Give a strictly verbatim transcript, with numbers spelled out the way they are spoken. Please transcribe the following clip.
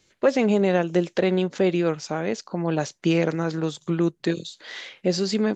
Pues en general del tren inferior, ¿sabes? Como las piernas, los glúteos. Eso sí me